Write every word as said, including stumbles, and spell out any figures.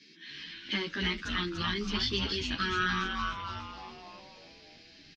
uh, connect online. Dus hier is aan